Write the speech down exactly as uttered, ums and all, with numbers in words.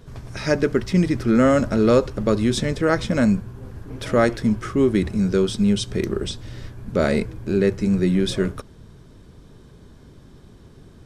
had the opportunity to learn a lot about user interaction and try to improve it in those newspapers by letting the user